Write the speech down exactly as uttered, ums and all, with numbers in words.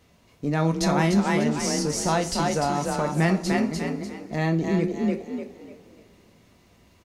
In our times when societies are fragmented and